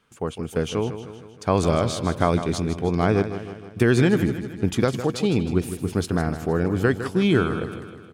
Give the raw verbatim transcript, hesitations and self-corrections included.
enforcement official tells us, my colleague Jason Leopold and I, that there's an interview in two thousand fourteen with, with Mister Manafort, and it was very clear